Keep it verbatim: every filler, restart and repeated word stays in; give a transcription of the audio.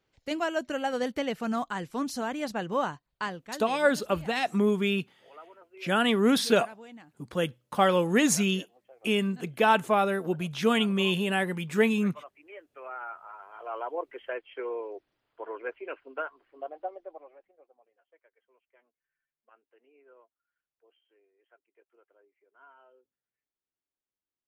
Tengo al otro lado del teléfono a Alfonso Arias Balboa, alcalde. Stars of that movie, Johnny Russo, who played Carlo Rizzi in The Godfather, will be joining me. He and I are going to be drinking.